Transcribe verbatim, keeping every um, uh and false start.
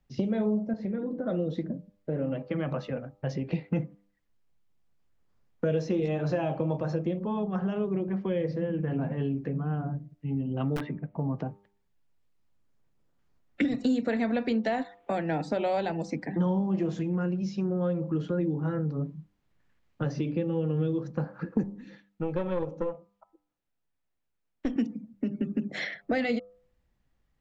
Sí me gusta, sí me gusta la música, pero no es que me apasiona. Así que, pero sí, eh, o sea, como pasatiempo más largo creo que fue ese el, de la- el tema en la música como tal. Y por ejemplo, pintar o no, solo la música. No, yo soy malísimo incluso dibujando, así que no, no me gusta. Nunca me gustó. Bueno, yo